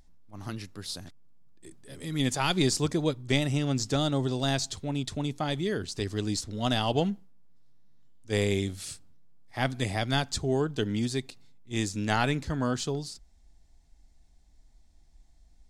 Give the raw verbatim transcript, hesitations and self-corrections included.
one hundred percent. I mean, it's obvious. Look at what Van Halen's done over the last twenty, twenty-five years. They've released one album. They've have they have not toured. Their music is not in commercials.